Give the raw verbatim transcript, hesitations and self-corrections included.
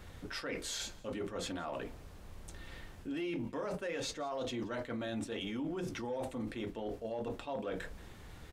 traits of your personality. The birthday astrology recommends that you withdraw from people or the public